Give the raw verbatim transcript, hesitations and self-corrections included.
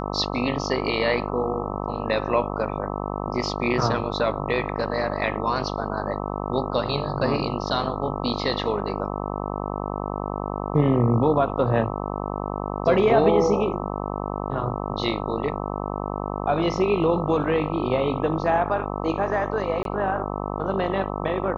Speed से AI को हम डेवलप कर रहे हैं, जिस स्पीड से हम उसे अपडेट कर रहे हैं और एडवांस बना रहे हैं, वो कहीं ना कहीं इंसानों को पीछे छोड़ देगा। हम्म वो बात तो है। तो पर ये अभी जैसे कि वो हाँ जी बोलिए। अभी जैसे कि लोग बोल रहे हैं कि एआई एकदम से आया, पर देखा जाए तो एआई तो यार मतलब मैंने मैं भी